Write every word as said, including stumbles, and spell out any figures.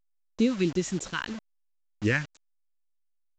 Det er jo vel det centrale. Ja.